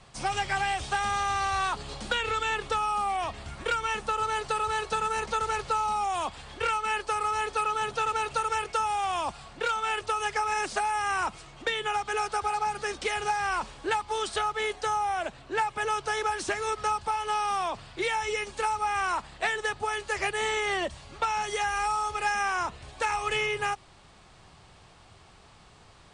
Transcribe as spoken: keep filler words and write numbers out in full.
¡De cabeza! ¡De Roberto! ¡Roberto, Roberto, Roberto, Roberto, Roberto! ¡Roberto, Roberto, Roberto, Roberto, Roberto! ¡Roberto de cabeza! Vino la pelota para la parte izquierda. La puso Víctor. La pelota iba al segundo palo. Y ahí entraba el de Puente Genil. ¡Vaya obra taurina!